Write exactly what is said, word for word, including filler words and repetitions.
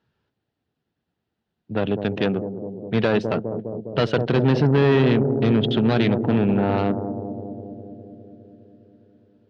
Dale, te entiendo. Mira esta. Pasar tres meses de, en un submarino con una